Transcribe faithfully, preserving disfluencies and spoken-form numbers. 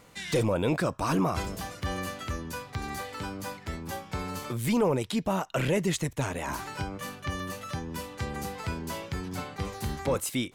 Te mănâncă palma? Vino în echipa Redeșteptarea! Poți fi